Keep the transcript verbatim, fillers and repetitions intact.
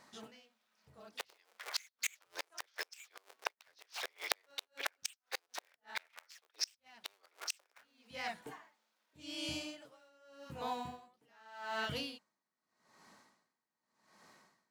Il remonte la rivière.